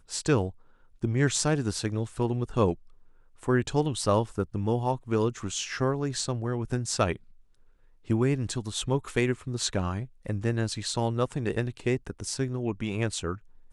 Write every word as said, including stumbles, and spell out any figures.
Still, the mere sight of the signal filled him with hope, for he told himself that the Mohawk village was surely somewhere within sight. He waited until the smoke faded from the sky, and then, as he saw nothing to indicate that the signal would be answered,